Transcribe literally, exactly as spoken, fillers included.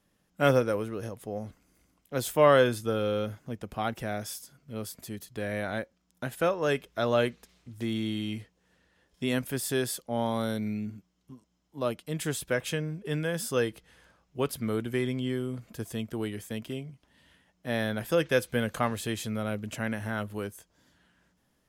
I thought that was really helpful. As far as the like the podcast I listened to today, I, I felt like I liked the the emphasis on like introspection in this, like what's motivating you to think the way you're thinking. And I feel like that's been a conversation that I've been trying to have with